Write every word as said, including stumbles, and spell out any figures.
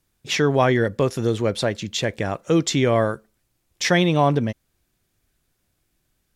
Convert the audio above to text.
Make sure while you're at both of those websites, you check out O T R Training on Demand.